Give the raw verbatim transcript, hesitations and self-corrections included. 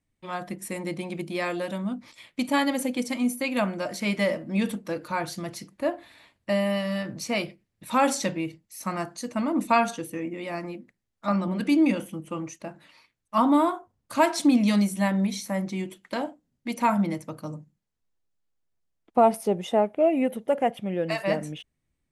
artık senin dediğin gibi diyarlara mı? Bir tane mesela geçen Instagram'da şeyde YouTube'da karşıma çıktı. Ee, şey Farsça bir sanatçı, tamam mı? Farsça söylüyor yani, anlamını bilmiyorsun sonuçta. Ama kaç milyon izlenmiş sence YouTube'da? Bir tahmin et bakalım. Farsça bir şarkı YouTube'da kaç milyon Evet. izlenmiş?